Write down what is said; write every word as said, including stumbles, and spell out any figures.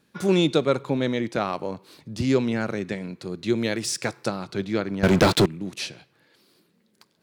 punito per come meritavo. Dio mi ha redento, Dio mi ha riscattato e Dio mi ha ridato luce.